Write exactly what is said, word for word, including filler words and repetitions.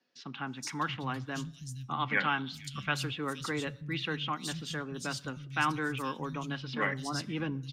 sometimes and commercialize them. Uh, yeah. oftentimes, professors who are great at research aren't necessarily the best of founders, or, or don't necessarily right. want to even